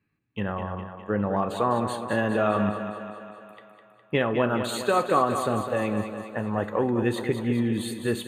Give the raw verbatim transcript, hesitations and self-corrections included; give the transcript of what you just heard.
You know, I've written a lot of songs, and um, you know, when I'm stuck on something and I'm like, oh, this could use this